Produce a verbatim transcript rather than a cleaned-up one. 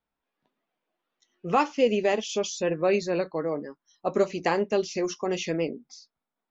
Va fer diversos serveis a la corona, aprofitant els seus coneixements.